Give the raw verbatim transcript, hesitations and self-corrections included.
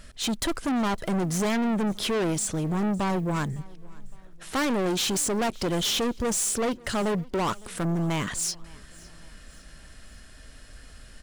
She took them up and examined them curiously, one by one. Finally, she selected a shapeless slate-colored block from the mass.